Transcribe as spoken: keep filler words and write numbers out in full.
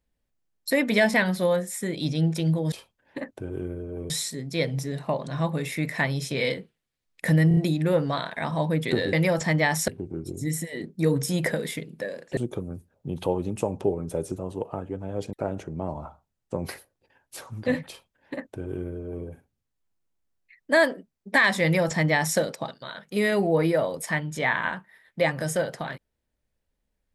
所以比较像说是已经经过对对对对实践之后，然后回去看一些可能理论嘛，然后会觉得你有参加社对对对，其实是有迹可循的。就是可能你头已经撞破了，你才知道说啊，原来要先戴安全帽啊，这种这种感觉。对对对对对，那大学你有参加社团吗？因为我有参加两个社团，